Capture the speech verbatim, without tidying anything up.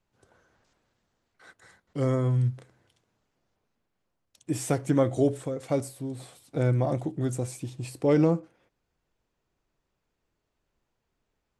Ähm, Ich sag dir mal grob, fa- falls du es äh, mal angucken willst, dass ich dich nicht spoilere.